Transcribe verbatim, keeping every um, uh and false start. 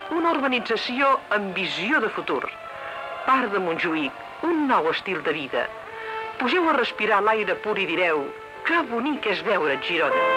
Una urbanització amb visió de futur. Parc de Montjuïc, un nou estil de vida. Pugeu a respirar l'aire pur i direu: que bonic és veure't, Girona.